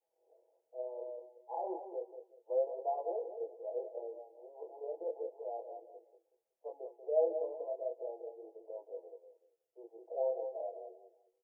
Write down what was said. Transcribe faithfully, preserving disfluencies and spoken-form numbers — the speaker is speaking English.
And I was just learning about races, right? And we would end up with that from the very moment I got going to do the go-getter. It was pouring upon me.